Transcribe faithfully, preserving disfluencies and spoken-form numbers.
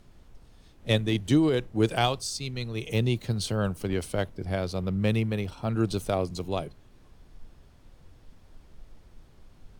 And they do it without seemingly any concern for the effect it has on the many, many hundreds of thousands of lives.